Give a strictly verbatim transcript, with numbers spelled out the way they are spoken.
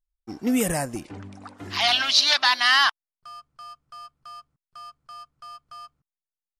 New Year radii hayaluushiye bana